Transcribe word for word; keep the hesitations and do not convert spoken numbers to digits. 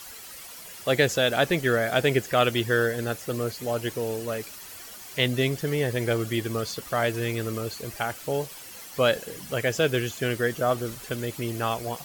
like I said, I think you're right. I think it's got to be her, and that's the most logical like ending to me. I think that would be the most surprising and the most impactful. But like I said, they're just doing a great job to, to make me not want